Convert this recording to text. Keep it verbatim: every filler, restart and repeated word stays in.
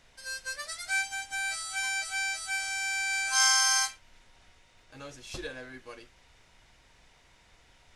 Annoys the shit out of everybody.